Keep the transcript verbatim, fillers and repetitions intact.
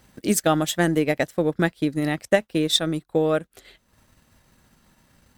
izgalmas vendégeket fogok meghívni nektek, és amikor